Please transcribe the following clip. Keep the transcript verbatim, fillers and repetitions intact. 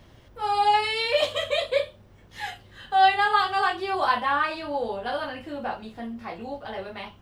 เฮ้ยเฮ้ยน่ารักน่ารักอยู่อ่ะได้อยู่แล้วตอนนั้นคือแบบมีคนถ่ายรูปอะไรไว้ไหม